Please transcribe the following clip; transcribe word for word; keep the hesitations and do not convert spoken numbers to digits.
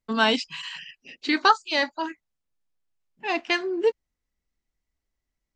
Mas, tipo assim, é, por- é que é